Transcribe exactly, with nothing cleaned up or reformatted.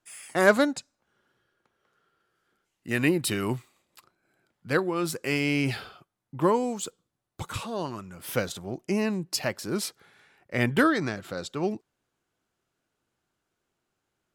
haven't, you need to. There was a Groves Pecan Festival in Texas, and during that festival,